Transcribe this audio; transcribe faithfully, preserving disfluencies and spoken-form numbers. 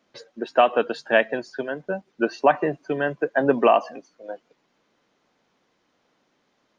bestaat uit de strijkinstrumenten, de slaginstrumenten en de blaasinstrumenten.